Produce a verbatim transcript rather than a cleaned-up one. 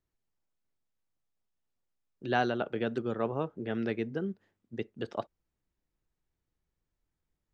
لا لا لا، بجد جربها جامدة جدا. بت... بتقطع